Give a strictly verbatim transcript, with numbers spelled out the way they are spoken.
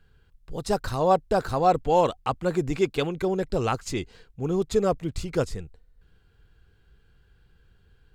পচা খাবারটা খাওয়ার পর আপনাকে দেখে কেমন কেমন একটা লাগছে। মনে হচ্ছে না আপনি ঠিক আছেন।